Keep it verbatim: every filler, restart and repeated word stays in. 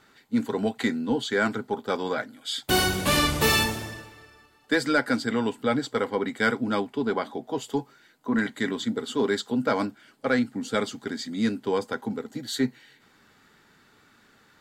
informó que no se han reportado daños. Tesla canceló los planes para fabricar un auto de bajo costo con el que los inversores contaban para impulsar su crecimiento hasta convertirse